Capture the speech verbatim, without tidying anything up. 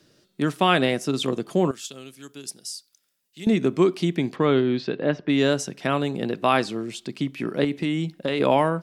Your finances are the cornerstone of your business. You need the bookkeeping pros at S B S Accounting and Advisors to keep your A P, A R,